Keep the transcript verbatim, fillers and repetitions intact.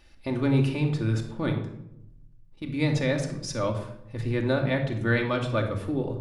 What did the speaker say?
And when he came to this point, he began to ask himself if he had not acted very much like a fool.